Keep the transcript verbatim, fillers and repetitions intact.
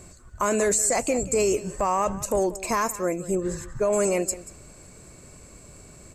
On their second date, Bob told Catherine he was going into